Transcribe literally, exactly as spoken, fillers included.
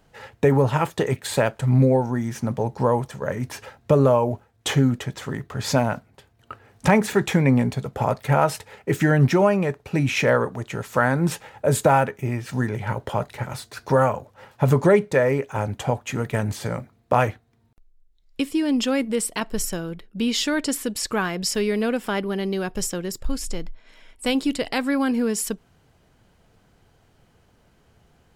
they will have to accept more reasonable growth rates below two to three percent. Thanks for tuning into the podcast. If you're enjoying it, please share it with your friends, as that is really how podcasts grow. Have a great day and talk to you again soon. Bye. If you enjoyed this episode, be sure to subscribe so you're notified when a new episode is posted. Thank you to everyone who has supported